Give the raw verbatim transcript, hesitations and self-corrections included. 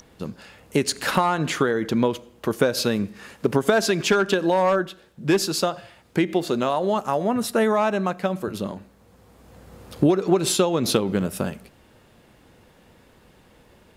It's contrary to most professing, the professing church at large. This is some, people say, no, I want, I want to stay right in my comfort zone. What, what is so-and-so going to think?